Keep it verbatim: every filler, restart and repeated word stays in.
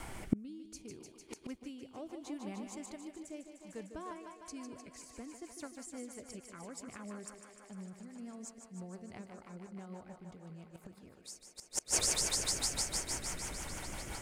Me too. With the Alvin June Nanny System, you can say goodbye to expensive services that take hours and hours and love your nails more than ever. I would know. I've been doing it for years.